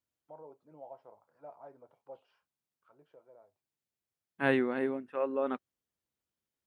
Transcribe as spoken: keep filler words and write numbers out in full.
مره واثنين وعشرة، لا عادي ما تحبطش، خليك شغال عادي. ايوه ايوه ان شاء الله. انا